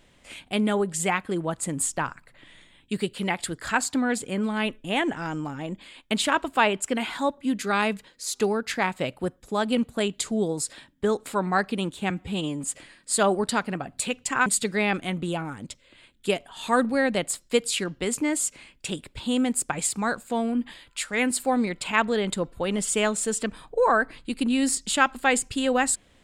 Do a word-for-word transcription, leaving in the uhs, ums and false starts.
and know exactly what's in stock. You could connect with customers inline and online, and Shopify, it's going to help you drive store traffic with plug-and-play tools built for marketing campaigns. So we're talking about TikTok, Instagram, and beyond. Get hardware that fits your business, take payments by smartphone, transform your tablet into a point-of-sale system, or you can use Shopify's P O S.